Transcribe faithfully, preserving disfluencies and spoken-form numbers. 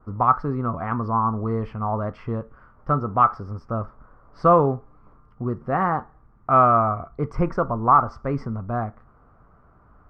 boxes, you know, Amazon, Wish, and all that shit. Tons of boxes and stuff. So, with that, uh, it takes up a lot of space in the back.